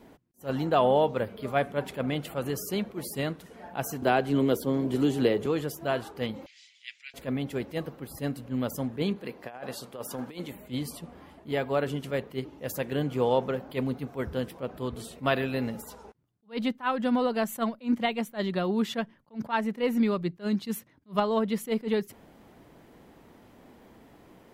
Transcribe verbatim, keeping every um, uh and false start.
essa linda obra que vai praticamente fazer cem por cento a cidade em iluminação de luz de L E D. Hoje a cidade tem é, praticamente oitenta por cento de iluminação bem precária, situação bem difícil, e agora a gente vai ter essa grande obra que é muito importante para todos marilenenses. O edital de homologação entregue à cidade gaúcha, com quase treze mil habitantes, no valor de cerca de oitocentos